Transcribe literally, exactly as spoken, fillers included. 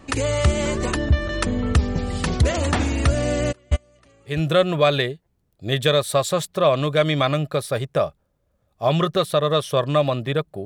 ଭିନ୍ଦ୍ରନ୍‌ୱାଲେ ନିଜର ସଶସ୍ତ୍ର ଅନୁଗାମୀମାନଙ୍କ ସହିତ ଅମୃତସରର ସ୍ୱର୍ଣ୍ଣ ମନ୍ଦିରକୁ